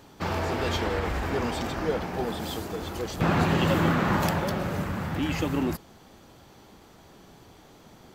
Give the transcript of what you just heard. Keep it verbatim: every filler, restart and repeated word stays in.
Задача первого сентября полностью создать. И еще огромный...